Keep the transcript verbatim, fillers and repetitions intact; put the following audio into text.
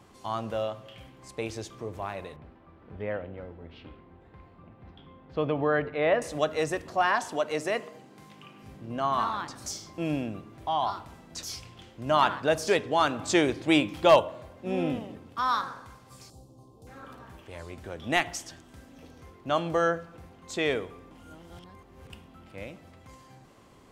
on the spaces provided there on your worksheet. So the word is, what is it, class? What is it? Not. Mm, ought. Not. Not. Let's do it. One, two, three, go. Mm, ought. Very good. Next. Number two. Okay.